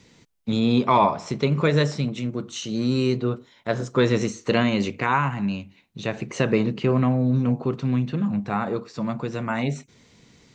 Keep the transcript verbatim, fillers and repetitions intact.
E, ó, se tem coisa assim de embutido, essas coisas estranhas de carne, já fique sabendo que eu não, não curto muito, não, tá? Eu sou uma coisa mais.